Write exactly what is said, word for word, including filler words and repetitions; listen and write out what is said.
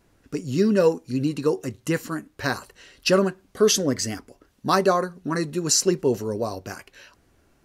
but you know you need to go a different path. Gentlemen, personal example. My daughter wanted to do a sleepover a while back.